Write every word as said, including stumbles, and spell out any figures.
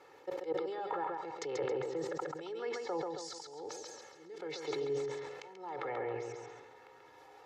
The bibliographic databases are mainly sold to schools, universities, and libraries.